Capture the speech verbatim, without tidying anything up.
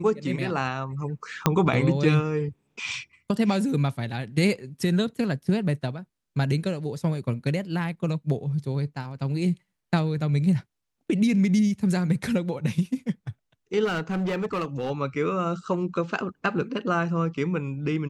có Nhận đi chuyện mày để ạ. làm, không không có bạn đi Ôi, chơi. có thế bao giờ mà phải là thế, trên lớp chắc là chưa hết bài tập á, mà đến câu lạc bộ xong rồi còn cái deadline câu lạc bộ. Trời ơi, tao tao nghĩ tao tao mình nghĩ là bị điên mới đi tham gia mấy câu lạc bộ đấy. Ý là tham gia mấy câu lạc bộ mà kiểu ờ, không có pháp áp lực deadline thôi, kiểu mình đi mình